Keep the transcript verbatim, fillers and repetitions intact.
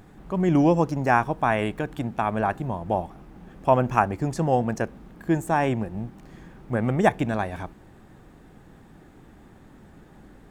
ก็ไม่รู้ว่าพอกินยาเข้าไปก็กินตามเวลาที่หมอบอกพอมันผ่านไปครึ่งชั่วโมงมันจะขึ้นไส้เหมือนเหมือนมันไม่อยากกินอะไรอะครับ